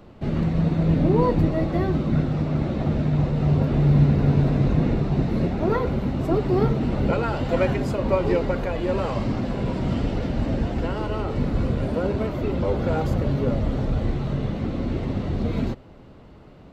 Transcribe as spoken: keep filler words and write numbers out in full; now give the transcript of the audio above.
Вот, да. Olha lá, soltou. Olha lá, como é que ele soltou o avião pra cair, olha lá, ó. Cara, agora ele vai filmar o casco ali, ó.